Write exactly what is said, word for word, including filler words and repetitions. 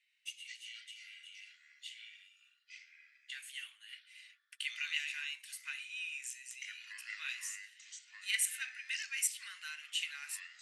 De, de, de, de, de avião, né? Porque pra viajar entre os países e tudo mais. E essa foi a primeira vez que mandaram tirar